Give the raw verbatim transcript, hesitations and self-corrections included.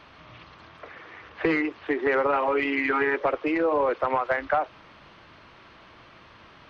Sí, sí, sí, es verdad. Hoy, hoy de partido, estamos acá en casa.